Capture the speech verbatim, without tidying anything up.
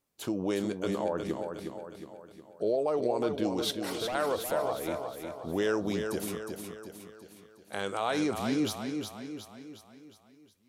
to win, to win an argument. An argument. All I want to do is clarify where we differ. And I have used